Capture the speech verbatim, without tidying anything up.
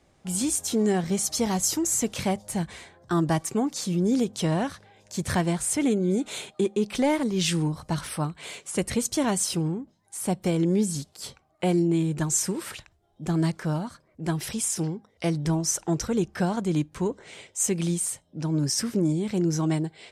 Existe une respiration secrète, un battement qui unit les cœurs, qui traverse les nuits et éclaire les jours parfois. Cette respiration s'appelle musique. Elle naît d'un souffle, d'un accord, d'un frisson. Elle danse entre les cordes et les peaux, se glisse dans nos souvenirs et nous emmène